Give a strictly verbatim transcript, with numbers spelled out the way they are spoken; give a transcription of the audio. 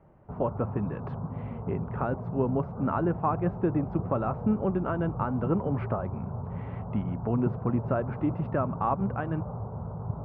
befindet. In Karlsruhe mussten alle Fahrgäste den Zug verlassen und in einen anderen umsteigen. Die Bundespolizei bestätigte am Abend einen